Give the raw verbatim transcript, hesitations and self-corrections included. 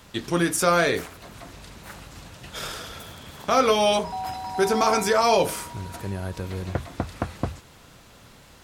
Die Polizei. Hallo, bitte machen Sie auf. Das kann ja heiter werden.